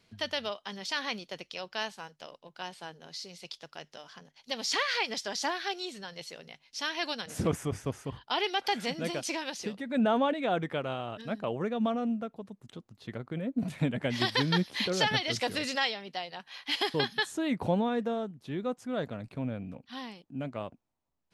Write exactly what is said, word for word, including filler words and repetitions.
例えば、あの、上海に行った時、お母さんとお母さんの親戚とかと話、でも上海の人は上海ニーズなんですよね。上海語なんですよ。そうそうそうそう。あれまた全然なんか、違いますよ。結局、訛りがあるから、なんかうん。俺が学んだこととちょっと違くねみたいな感じで全然聞き取れなか上海でしかったですよ。通じないよ、みたいな。そう、ついこの間、じゅうがつぐらいかな、去年の。はい。なんか、